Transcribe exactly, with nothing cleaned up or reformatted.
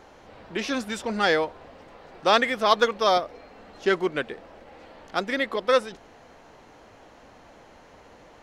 Decisions తీసుకుంటున్నాయో దానికి సార్థకత చేకూరినట్టే. అందుకని కొత్తగా